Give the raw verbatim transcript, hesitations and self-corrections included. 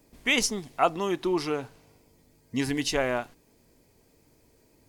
Песнь одну и ту же, не замечая